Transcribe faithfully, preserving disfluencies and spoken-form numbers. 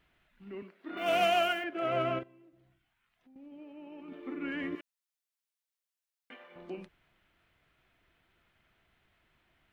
Nun Freude und bring und